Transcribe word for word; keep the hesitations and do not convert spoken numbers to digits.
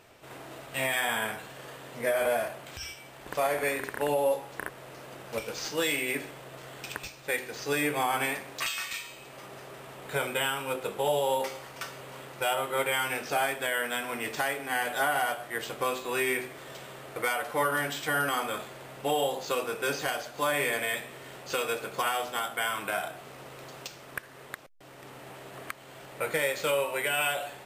and you got a five eighths bolt with a sleeve. Take the sleeve on it, come down with the bolt, that'll go down inside there, and then when you tighten that up, you're supposed to leave about a quarter inch turn on the bolt so that this has play in it so that the plow's not bound up. Okay, so we got